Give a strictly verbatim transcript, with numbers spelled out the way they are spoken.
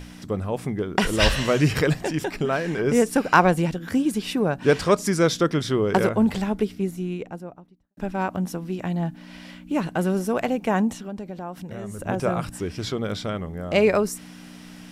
über den Haufen gelaufen, weil die relativ klein ist. ist so, aber sie hat riesig Schuhe. Ja, trotz dieser Stöckelschuhe. Also ja. unglaublich, wie sie also auf die Treppe war und so wie eine, ja, also so elegant runtergelaufen ja, ist. Mit Mitte also, achtzig, ist schon eine Erscheinung, ja. A O C